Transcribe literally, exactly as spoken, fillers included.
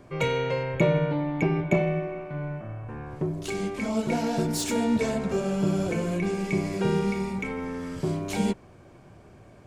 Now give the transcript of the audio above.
Keep your lamps trimmed and burning.